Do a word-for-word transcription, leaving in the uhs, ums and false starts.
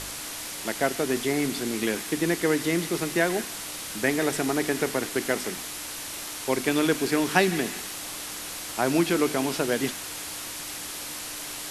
La carta de James en inglés. ¿Qué tiene que ver James con Santiago? Venga la semana que entra para explicárselo. ¿Por qué no le pusieron Jaime? Hay mucho de lo que vamos a ver.